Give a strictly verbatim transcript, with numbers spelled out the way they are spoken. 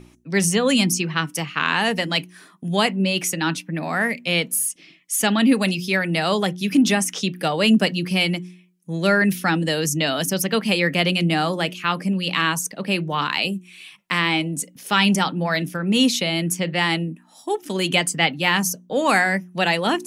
resilience you have to have. And like, what makes an entrepreneur? It's someone who, when you hear a no, like you can just keep going, but you can learn from those no's. So it's like, okay, you're getting a no. Like, how can we ask, okay, why? And find out more information to then hopefully get to that yes. Or what I love